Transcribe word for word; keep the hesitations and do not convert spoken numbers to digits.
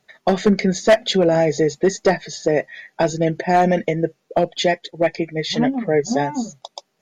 often conceptualizes this deficit as an impairment in the object recognition process.